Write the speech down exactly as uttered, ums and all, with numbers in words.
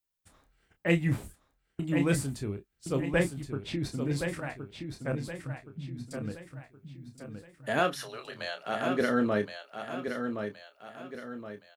and you and you and listen you, to it. So thank you for choosing so this track. For choosing this track. Absolutely, man. I, I'm gonna earn my. I'm gonna earn my. I'm gonna earn my.